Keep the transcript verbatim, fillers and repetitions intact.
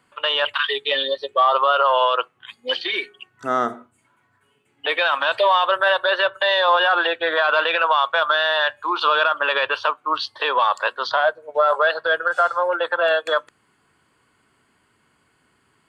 अपने यंत्र लेके आए जैसे बार्बर और मसी। हाँ लेकिन हमें तो वहाँ पर मैं वैसे अपने औजार लेके गया था, लेकिन वहाँ पे हमें टूल्स वगैरह मिल गए थे, सब टूल्स थे वहाँ पे। तो शायद वैसे तो एडमिट कार्ड में वो लिख रहे हैं कि